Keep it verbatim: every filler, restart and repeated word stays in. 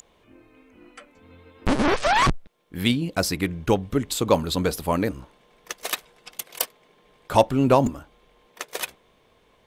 Vi er sikkert dobbelt så gamle som bestefaren din. Cappelen Dam.